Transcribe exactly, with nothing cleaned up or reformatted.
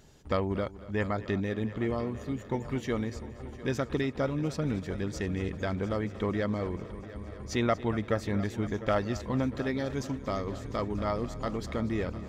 de mantener en privado sus conclusiones, desacreditaron los anuncios del C N E dando la victoria a Maduro, sin la publicación de sus detalles o la entrega de resultados tabulados a los candidatos.